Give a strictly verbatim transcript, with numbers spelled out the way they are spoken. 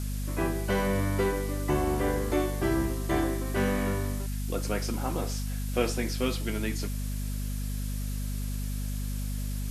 Let's make some hummus. First things first, we're going to need some